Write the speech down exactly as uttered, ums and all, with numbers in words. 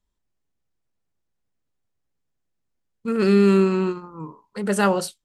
Mm, empezamos.